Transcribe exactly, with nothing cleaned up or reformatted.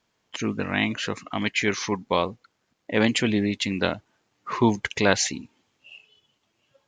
through the ranks of amateur football, eventually reaching the Hoofdklasse.